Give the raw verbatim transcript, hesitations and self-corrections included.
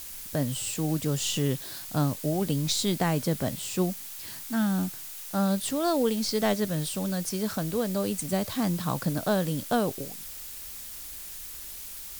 本书就是呃《无龄世代》这本书。那呃除了《无龄世代》这本书呢，其实很多人都一直在探讨，可能二零二五